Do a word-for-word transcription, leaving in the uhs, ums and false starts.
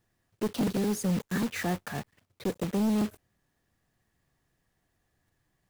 we can use an eye tracker to eliminate